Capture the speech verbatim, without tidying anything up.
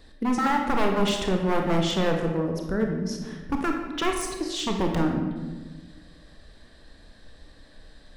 It is not that I wish to avoid my share of the world's burdens, but that justice should be done.